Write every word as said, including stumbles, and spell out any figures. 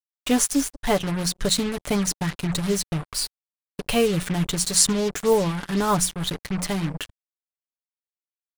Just as the peddler was putting the things back into his box, the Caliph noticed a small drawer and asked what it contained.